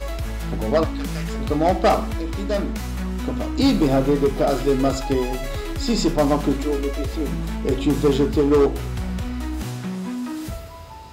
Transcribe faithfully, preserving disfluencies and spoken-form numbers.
de moi on parle, évidemment. Il y avait des cases démasquées. Si c'est pendant que tu ouvres le P C et tu fais jeter l'eau